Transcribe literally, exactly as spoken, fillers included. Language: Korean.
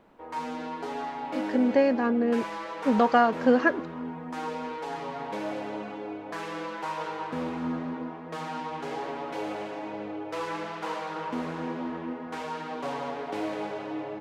근데 나는 너가 그 한